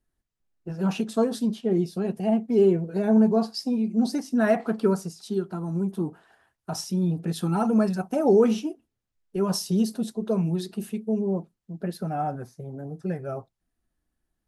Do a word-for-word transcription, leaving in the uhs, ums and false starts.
Eu achei que só eu sentia isso, eu até arrepiei. É um negócio assim, não sei se na época que eu assisti eu estava muito assim impressionado, mas até hoje eu assisto, escuto a música e fico impressionado, assim, é muito legal.